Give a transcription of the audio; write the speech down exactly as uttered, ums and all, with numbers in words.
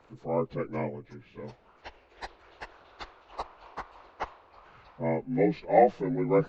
for our technology. So uh, most often we recommend